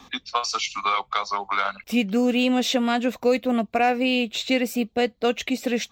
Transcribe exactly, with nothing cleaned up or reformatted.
и това също да е оказало влияние. Ти дори имаше Маджов, който направи четиридесет и пет точки срещу